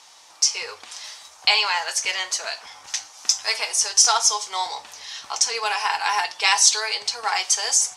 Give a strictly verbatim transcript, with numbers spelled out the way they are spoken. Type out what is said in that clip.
two. Anyway, let's get into it. Okay, so it starts off normal. I'll tell you what I had. I had gastroenteritis,